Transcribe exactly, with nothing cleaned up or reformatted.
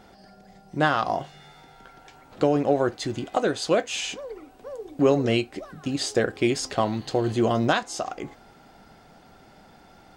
Now, going over to the other switch will make the staircase come towards you on that side.